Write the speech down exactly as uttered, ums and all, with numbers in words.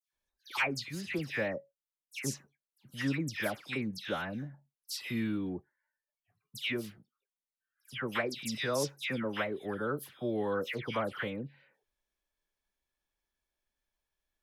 I do think that it's really deftly done to give the right details in the right order for Ichabod Crane.